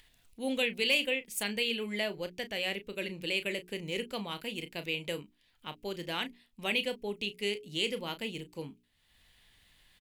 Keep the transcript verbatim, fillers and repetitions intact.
உங்கள் விலைகள் சந்தையில் உள்ள ஒத்த தயாரிப்புகளின் விலைகளுக்கு நெருக்கமாக இருக்க வேண்டும். அப்போதுதான் வணிகப் போட்டிக்கு ஏதுவாக இருக்கும்.